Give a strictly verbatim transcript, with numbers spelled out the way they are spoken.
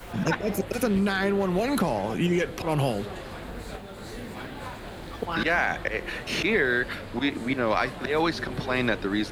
That's, that's a nine one one call. You get put on hold. Wow. Yeah, here we, we know I they always complain that the reason